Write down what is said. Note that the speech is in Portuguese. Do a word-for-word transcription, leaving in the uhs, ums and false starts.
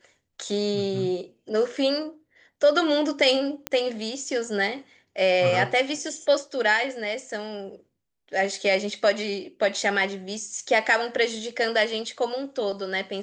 Uhum. que no fim todo mundo tem, tem vícios, né? É, Aham. até vícios posturais, né? São, acho que a gente pode, pode chamar de vícios que acabam prejudicando a gente como um todo, né?